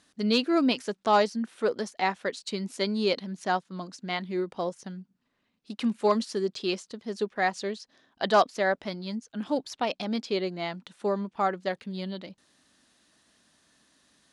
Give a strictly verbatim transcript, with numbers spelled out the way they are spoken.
The Negro makes a thousand fruitless efforts to insinuate himself amongst men who repulse him. He conforms to the taste of his oppressors, adopts their opinions, and hopes by imitating them to form a part of their community.